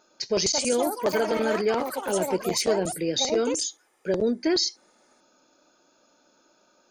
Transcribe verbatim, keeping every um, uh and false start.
L'exposició podrà donar lloc a la petició d'ampliacions, preguntes